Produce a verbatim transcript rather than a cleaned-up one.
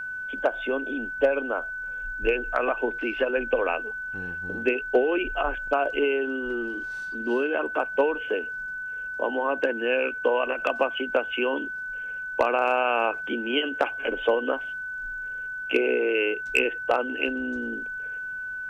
citación interna de, a la justicia electoral. Uh-huh. De hoy hasta el nueve al catorce vamos a tener toda la capacitación para quinientas personas que están en